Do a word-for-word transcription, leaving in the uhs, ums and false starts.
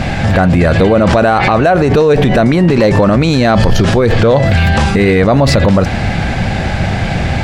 candidato. Bueno, para hablar de todo esto y también de la economía, por supuesto, eh, vamos a conversar